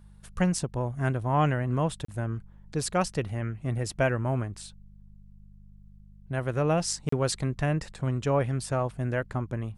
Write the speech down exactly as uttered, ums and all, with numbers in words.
of principle and of honor in most of them disgusted him in his better moments. Nevertheless, he was content to enjoy himself in their company.